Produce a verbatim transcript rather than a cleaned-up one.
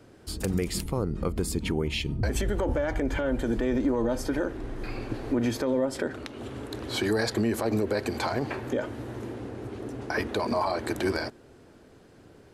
and makes fun of the situation. If you could go back in time to the day that you arrested her, would you still arrest her? So you're asking me if I can go back in time? Yeah. I don't know how I could do that.